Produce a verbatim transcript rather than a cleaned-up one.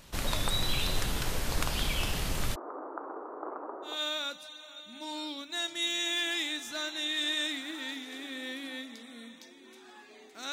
مو نمیزنی